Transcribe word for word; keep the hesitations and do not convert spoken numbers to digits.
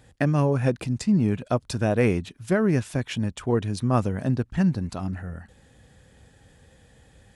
M O had continued, up to that age, very affectionate toward his mother and dependent on her.